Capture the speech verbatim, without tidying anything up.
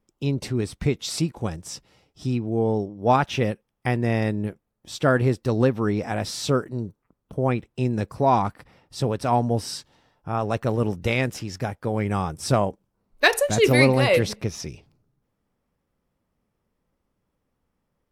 into his pitch sequence. He will watch it and then start his delivery at a certain point in the clock. So it's almost uh, like a little dance he's got going on. So that's actually that's a very little good. Intricacy.